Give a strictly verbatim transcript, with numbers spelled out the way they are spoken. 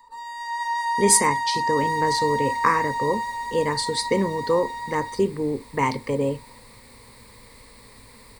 L'esercito invasore arabo era sostenuto da tribù berbere.